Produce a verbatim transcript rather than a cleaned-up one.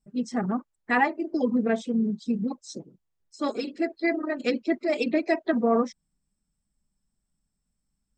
বিছানো, তারাই কিন্তু অভিবাসনমুখী হচ্ছে। তো এই ক্ষেত্রে মানে এই ক্ষেত্রে এটাই তো একটা বড়